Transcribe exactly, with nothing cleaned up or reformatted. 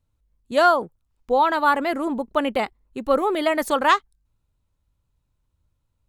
யோவ், போன வாரமே room book பண்ணிட்டேன். இப்போ ரூம் இல்லன்னு சொல்ற?